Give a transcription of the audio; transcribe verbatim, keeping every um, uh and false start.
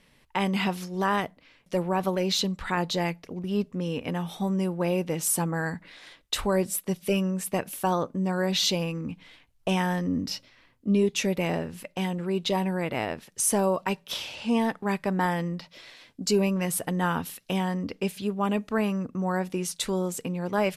and have let the Revelation Project lead me in a whole new way this summer towards the things that felt nourishing and nutritive and regenerative. So I can't recommend doing this enough. And if you want to bring more of these tools in your life,